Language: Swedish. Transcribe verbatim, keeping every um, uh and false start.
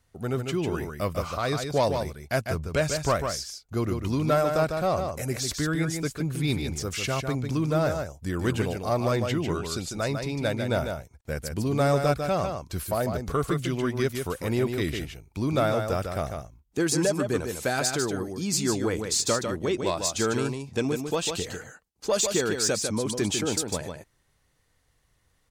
of jewelry of the highest quality at the best price. Go to Blue Nile dot com and experience the convenience of shopping Blue Nile, the original online jeweler since nineteen ninety-nine. That's Blue Nile dot com to find the perfect jewelry gift for any occasion. Blue Nile dot com. There's never been a faster or easier way to start your weight loss journey than with PlushCare. PlushCare accepts most insurance plans.